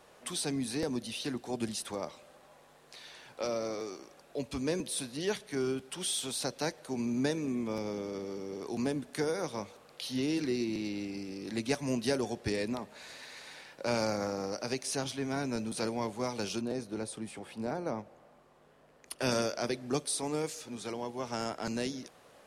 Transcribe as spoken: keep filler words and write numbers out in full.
tout s'amuser à modifier le cours de l'histoire. Euh, on peut même se dire que tous s'attaquent au même, euh, au même cœur qui est les, les guerres mondiales européennes. Euh, avec Serge Lehmann, nous allons avoir la genèse de la solution finale. Euh, avec Bloc cent neuf, nous allons avoir un, un,